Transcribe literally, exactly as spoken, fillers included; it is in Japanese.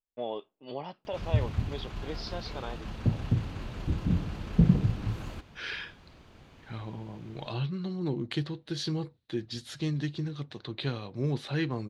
もう、もらったら最後、むしろプレッシャーしかないですね。いやーもうあんなものを受け取ってしまって実現できなかった時は、もう裁判